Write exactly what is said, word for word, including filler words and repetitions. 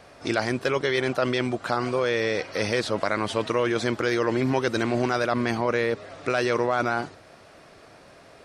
Y la gente lo que vienen también buscando es, es eso. Para nosotros, yo siempre digo lo mismo, que tenemos una de las mejores playas urbanas